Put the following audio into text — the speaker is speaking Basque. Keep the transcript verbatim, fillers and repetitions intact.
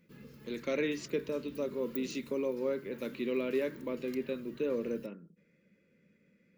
Elkarrizketatutako bi psikologoek eta kirolariak bat egiten dute horretan.